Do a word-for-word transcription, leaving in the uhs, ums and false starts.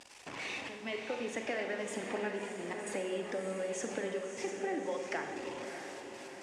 El médico dice que debe de ser por la vitamina C y todo eso, pero yo creo que es por el vodka.